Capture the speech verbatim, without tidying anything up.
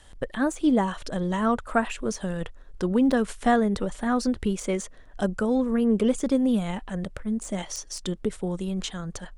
but as he laughed a loud crash was heard, the window fell into a thousand pieces, a gold ring glittered in the air, and the princess stood before the enchanter.